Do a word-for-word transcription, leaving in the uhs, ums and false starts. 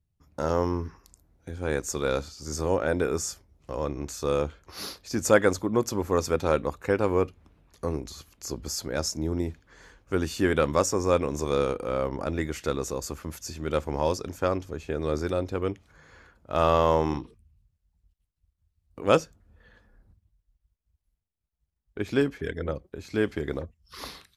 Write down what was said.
ähm, weil jetzt so der Saisonende ist und äh, ich die Zeit ganz gut nutze, bevor das Wetter halt noch kälter wird. Und so bis zum ersten Juni will ich hier wieder im Wasser sein. Unsere ähm, Anlegestelle ist auch so fünfzig Meter vom Haus entfernt, weil ich hier in Neuseeland ja bin. Ähm, was? Ich lebe hier, genau. Ich lebe hier, genau.